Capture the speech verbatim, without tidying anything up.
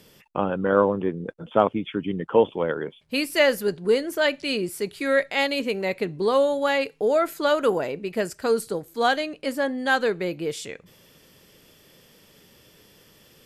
uh, Maryland and Southeast Virginia coastal areas. He says with winds like these, secure anything that could blow away or float away, because coastal flooding is another big issue.